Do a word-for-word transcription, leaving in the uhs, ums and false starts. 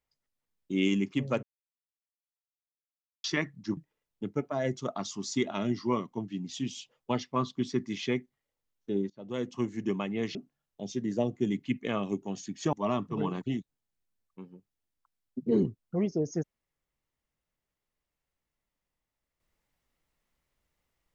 Et l'équipe va échec ne peut pas être associé à un joueur comme Vinicius. Moi, je pense que cet échec, ça doit être vu de manière en se disant que l'équipe est en reconstruction. Voilà un peu oui. mon avis. Mm-hmm. Oui, c'est